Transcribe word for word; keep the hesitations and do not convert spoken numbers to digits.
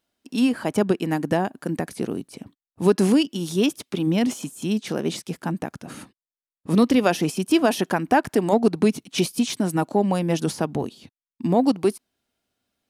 и хотя бы иногда контактируете. Вот вы и есть пример сети человеческих контактов. Внутри вашей сети ваши контакты могут быть частично знакомы между собой, могут быть